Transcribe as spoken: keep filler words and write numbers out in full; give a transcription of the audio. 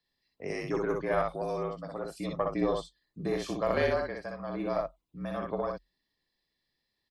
Eh, yo creo que ha jugado los mejores cien partidos de su carrera, que está en una liga menor como esta.